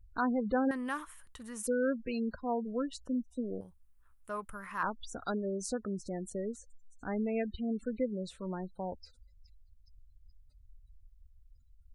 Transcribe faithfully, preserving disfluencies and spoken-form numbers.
I have done enough to deserve being called worse than fool, though perhaps, under the circumstances, I may obtain forgiveness for my fault.